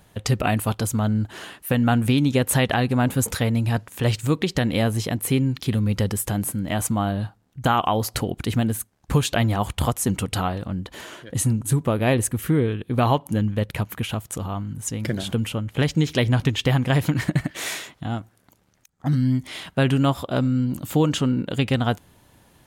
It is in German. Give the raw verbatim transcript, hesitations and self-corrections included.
Tipp einfach, dass man, wenn man weniger Zeit allgemein fürs Training hat, vielleicht wirklich dann eher sich an zehn Kilometer Distanzen erstmal da austobt. Ich meine, es pusht einen ja auch trotzdem total und ja. ist ein super geiles Gefühl, überhaupt einen Wettkampf geschafft zu haben. Deswegen genau. stimmt schon. Vielleicht nicht gleich nach den Sternen greifen. ja. Um, weil du noch ähm, vorhin schon Regeneration